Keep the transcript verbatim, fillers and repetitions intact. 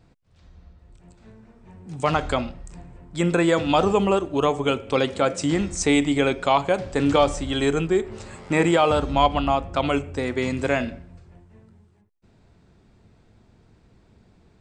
வணக்கம். இன்றைய மருதமலர் உறவுகள் தொலைக்காட்சியின் செய்திகளுக்காக தென்காசியிலிருந்து நெறியாளர் மாமன்னா தமிழ் தேவேந்திரன்.